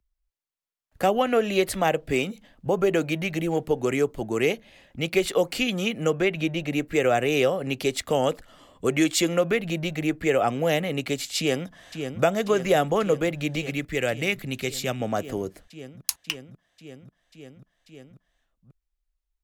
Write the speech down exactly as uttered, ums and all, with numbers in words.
Kawuono liet mar piny bobedo gi digri mopogore opogore nikech okinyi nobed gi digri piero ariyo nikech koth, odiechieng' nobed gi digri piero ang'wen nikech chieng', bang'e godhiambo nobed gi digri piero adek nikech yamo mathoth.